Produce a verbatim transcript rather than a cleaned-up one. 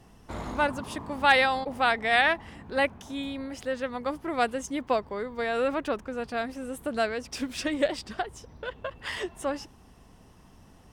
Bardzo przykuwają uwagę. Leki myślę, że mogą wprowadzać niepokój, bo ja na początku zaczęłam się zastanawiać, czy przejeżdżać coś.